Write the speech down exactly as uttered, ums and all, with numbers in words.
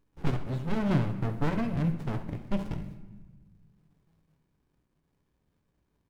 It is well known for breeding and flock efficiency.